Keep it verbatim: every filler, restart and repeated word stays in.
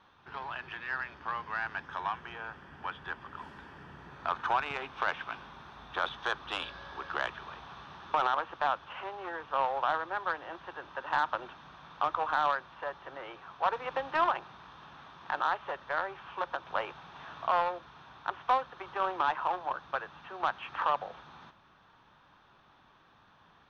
The engineering program at Columbia was difficult. Of twenty-eight freshmen, just fifteen would graduate. When I was about ten years old, I remember an incident that happened. Uncle Howard said to me, "What have you been doing?" And I said very flippantly, "Oh, I'm supposed to be doing my homework, but it's too much trouble."